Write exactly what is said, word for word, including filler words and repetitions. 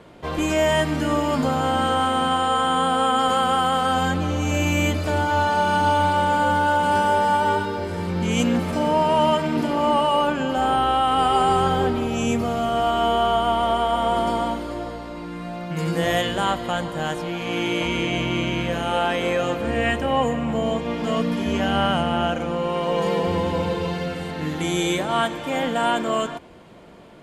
Fantasia io vedo un mondo chiaro, lì anche la notte